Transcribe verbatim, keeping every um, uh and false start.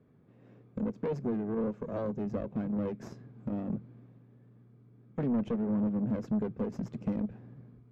And that's basically the rule for all of these alpine lakes. Um, pretty much every one of them has some good places to camp.